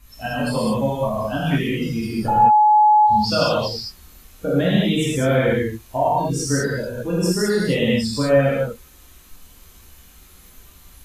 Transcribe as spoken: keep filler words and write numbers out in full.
and also on the podcast and through the interviews we've done themselves. But many years ago, after the Spirit, when the Spirit came, where